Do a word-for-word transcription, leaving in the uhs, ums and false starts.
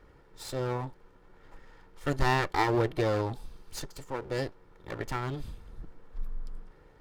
So for that, I would go sixty-four bit every time.